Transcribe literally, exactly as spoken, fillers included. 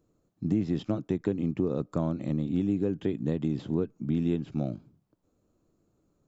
This is not taken into account any illegal trade that is worth billions more.